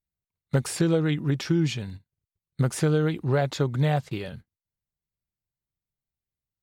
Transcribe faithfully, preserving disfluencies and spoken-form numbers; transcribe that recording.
maxillary retrusion, maxillary retrognathia.